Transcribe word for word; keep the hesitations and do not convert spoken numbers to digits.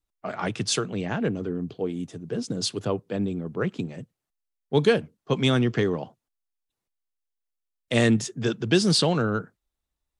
I, I could certainly add another employee to the business without bending or breaking it. Well, good. Put me on your payroll. And the, the business owner